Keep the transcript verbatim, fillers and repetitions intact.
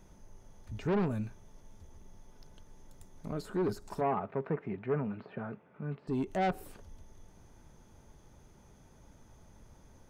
Adrenaline. Oh, screw this cloth. I'll take the adrenaline shot. Let's see. F.